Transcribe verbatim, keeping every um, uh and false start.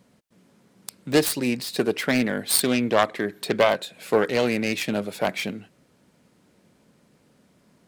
This leads to the trainer suing Doctor Tibet for alienation of affection.